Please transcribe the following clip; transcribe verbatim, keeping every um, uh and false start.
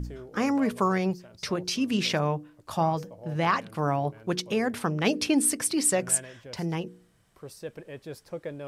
I am referring to a T V show called That Girl, which aired from nineteen sixty-six to nineteen... It just took a